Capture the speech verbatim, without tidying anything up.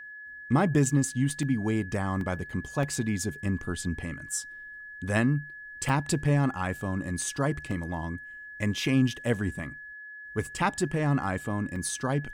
My business used to be weighed down by the complexities of in-person payments. Then, Tap to Pay on iPhone and Stripe came along and changed everything. With Tap to Pay on iPhone and Stripe